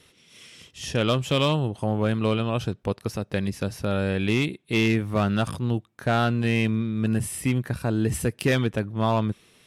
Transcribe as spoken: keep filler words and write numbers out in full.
שלום שלום, וברוכים הבאים לעולם רשת, פודקאסט הטניס הישראלי, ואנחנו כאן מנסים ככה לסכם את הגמר